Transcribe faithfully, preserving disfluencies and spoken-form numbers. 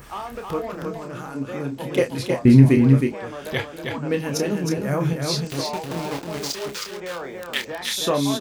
Vinde. Ja, ja. Men hans anden ting er jo hans, som